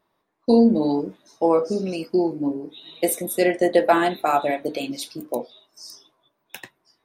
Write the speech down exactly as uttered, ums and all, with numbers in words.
Hulmul, or Humli Hulmul, is considered the divine father of the Danish people.